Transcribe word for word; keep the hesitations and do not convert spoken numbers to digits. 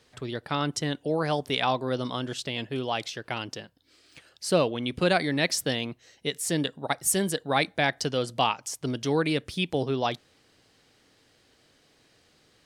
with your content or help the algorithm understand who likes your content. So when you put out your next thing, it send it right, sends it right back to those bots. The majority of people who like